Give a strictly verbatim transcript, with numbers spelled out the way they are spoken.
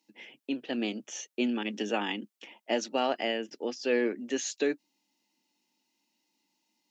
implement in my design, as well as also dystopian